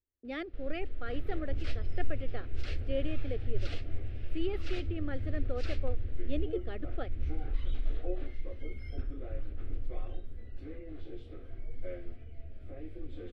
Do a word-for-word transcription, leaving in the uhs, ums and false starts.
ഞാൻ കുറെ പൈസ മുടക്കി കഷ്ടപ്പെട്ടിട്ടാ സ്റ്റേഡിയത്തിലെത്തിയത്. സി എസ് കെ ടീം മത്സരം തോറ്റപ്പോ എനിക്ക് കടുപ്പായി.